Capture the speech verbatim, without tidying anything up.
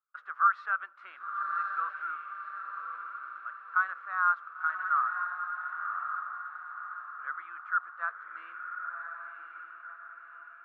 Let's to verse seventeen, which I'm going to go through like kind of fast, but kind of not. Whatever you interpret that to mean,